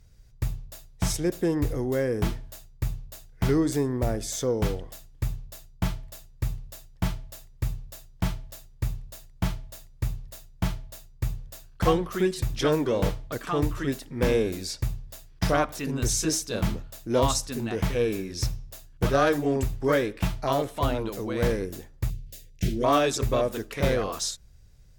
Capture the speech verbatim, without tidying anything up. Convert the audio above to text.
Slipping away, losing my soul. Concrete jungle, a concrete maze, trapped in the system, lost in the haze. But I won't break, I'll find a way to rise above the chaos.